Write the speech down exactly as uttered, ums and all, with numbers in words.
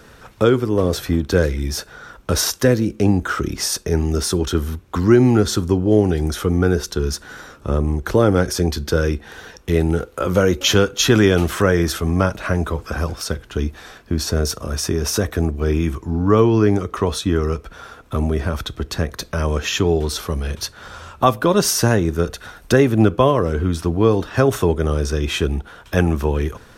over the last few days, a steady increase in the sort of grimness of the warnings from ministers, um, climaxing today in a very Churchillian phrase from Matt Hancock, the Health Secretary, who says, "I see a second wave rolling across Europe and we have to protect our shores from it." I've got to say that David Nabarro, who's the World Health Organization envoy,